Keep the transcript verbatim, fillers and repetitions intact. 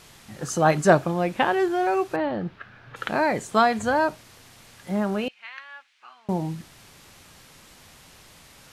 It slides up. I'm like, how does it open? Alright, slides up. And we have foam.